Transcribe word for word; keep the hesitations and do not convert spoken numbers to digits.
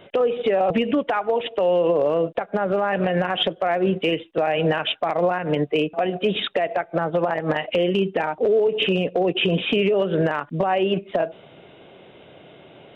То есть ввиду того, что так называемое наше правительство и наш парламент, и политическая так называемая элита очень-очень серьезно боится